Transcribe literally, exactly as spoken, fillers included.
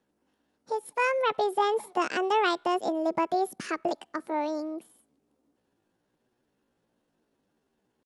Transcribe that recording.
His firm represents the underwriters in Liberty's public offerings.